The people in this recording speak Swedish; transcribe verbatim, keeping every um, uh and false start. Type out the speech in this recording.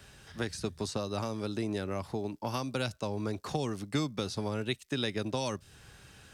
växte upp på Söderhamn, väl din generation. Och han berättade om en korvgubbe som var en riktig legendar.